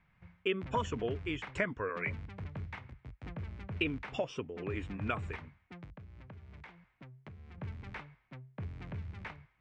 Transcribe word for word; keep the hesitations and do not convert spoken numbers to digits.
Impossible is temporary. Impossible is nothing.